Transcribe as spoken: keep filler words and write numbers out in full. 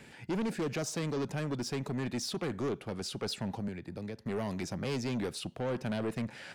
Even if you're just saying all the time with the same community, it's super good to have a super strong community. Don't get me wrong, it's amazing, you have support and everything.